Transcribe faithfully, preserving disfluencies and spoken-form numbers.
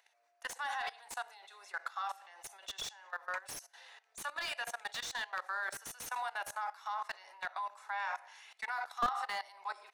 This might have even something to do with your confidence, Magician in reverse. Somebody that's a magician in reverse, this is someone that's not confident in their own craft. You're not confident in what you've